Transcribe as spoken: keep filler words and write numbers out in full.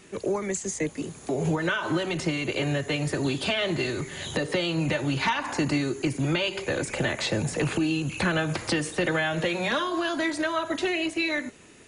or Mississippi. We're not limited in the things that we can do. The thing that we have to do is make those connections. If we kind of just sit around thinking, oh, well, there's no opportunities here.